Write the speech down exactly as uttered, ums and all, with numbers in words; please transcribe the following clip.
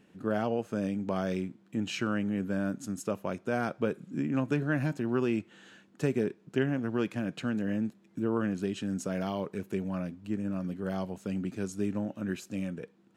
gravel thing by insuring events and stuff like that. But, you know, they're going to have to really take a, they're going to have to really kind of turn their in, their organization inside out if they want to get in on the gravel thing, because they don't understand it.